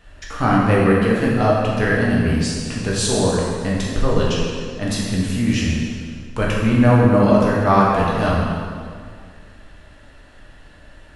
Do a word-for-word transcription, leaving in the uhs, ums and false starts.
crime they were given up to their enemies, to the sword, and to pillage, and to confusion. But we know no other God but him.